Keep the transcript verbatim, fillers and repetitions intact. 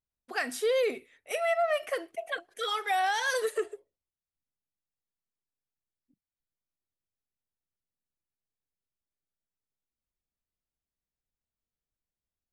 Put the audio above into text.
不敢去，因为那边肯定很多人。